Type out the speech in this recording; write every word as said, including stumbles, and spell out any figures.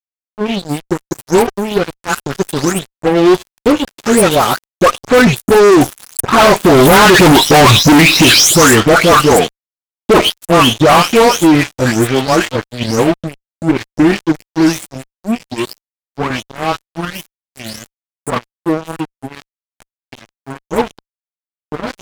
Very bold, powerful, radical, audacious player. That's our goal. So, um, Joshua is an Israelite, as you know, who was basically in Egypt when he got free from